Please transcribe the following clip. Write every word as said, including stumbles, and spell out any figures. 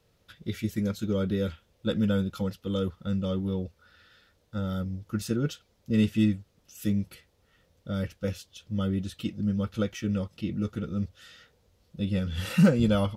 If you think that's a good idea, let me know in the comments below and I will um, consider it. And if you think uh, it's best maybe just keep them in my collection or keep looking at them, again, you know,